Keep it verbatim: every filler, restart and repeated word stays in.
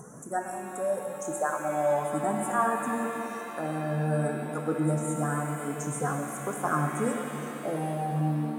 Effettivamente ci siamo fidanzati, eh, dopo diversi anni ci siamo sposati. ehm,